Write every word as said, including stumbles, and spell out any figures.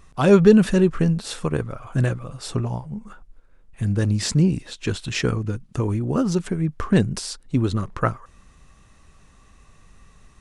I have been a fairy prince forever and ever so long." And then he sneezed, just to show that though he was a fairy prince, he was not proud.